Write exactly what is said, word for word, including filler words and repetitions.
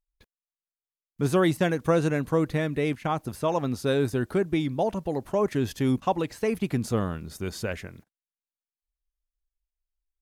Missouri Senate President Pro Tem Dave Schatz of Sullivan says there could be multiple approaches to public safety concerns this session.